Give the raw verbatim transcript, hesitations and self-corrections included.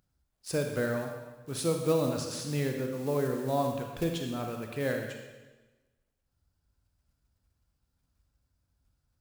said Beryl, with so villainous a sneer that the lawyer longed to pitch him out of the carriage.